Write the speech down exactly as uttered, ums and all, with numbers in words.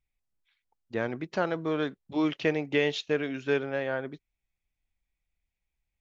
Yani bir tane böyle bu ülkenin gençleri üzerine yani bir